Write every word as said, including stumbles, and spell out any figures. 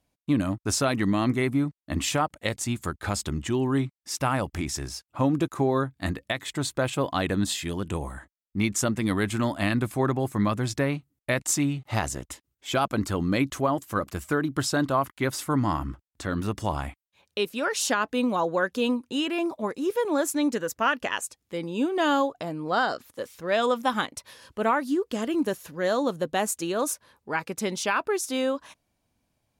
You know, the side your mom gave you. And shop Etsy for custom jewelry, style pieces, home decor, and extra special items she'll adore. Need something original and affordable for Mother's Day? Etsy has it. Shop until May twelfth for up to thirty percent off gifts for mom. Terms apply. If you're shopping while working, eating, or even listening to this podcast, then you know and love the thrill of the hunt. But are you getting the thrill of the best deals? Rakuten shoppers do.